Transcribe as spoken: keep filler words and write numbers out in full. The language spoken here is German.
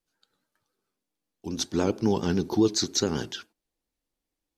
Uns bleibt nur eine kurze Zeit.